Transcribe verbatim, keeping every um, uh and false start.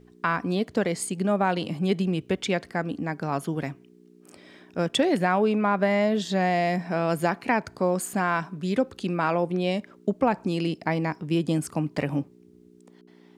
a niektoré signovali hnedými pečiatkami na glazúre. Čo je zaujímavé, že zakrátko sa výrobky malovne uplatnili aj na viedenskom trhu.